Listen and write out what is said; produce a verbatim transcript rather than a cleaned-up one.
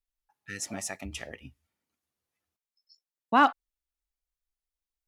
as my second charity. Wow.